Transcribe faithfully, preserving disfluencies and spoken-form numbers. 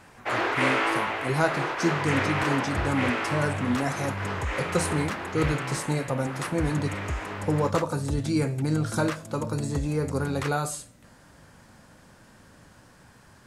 الهاتف جدا جدا جدا ممتاز من ناحية التصميم، جودة التصنيع. طبعا التصميم عندك هو طبقة زجاجية من الخلف، طبقة زجاجية جوريلا جلاس